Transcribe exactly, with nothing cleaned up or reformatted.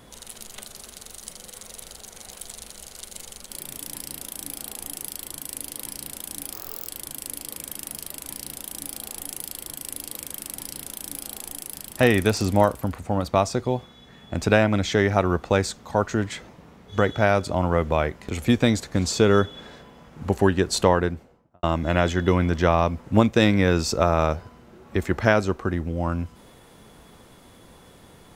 Hey, this is Mark from Performance Bicycle, and today I'm going to show you how to replace cartridge brake pads on a road bike. There's a few things to consider before you get started um, and as you're doing the job. One thing is uh, if your pads are pretty worn,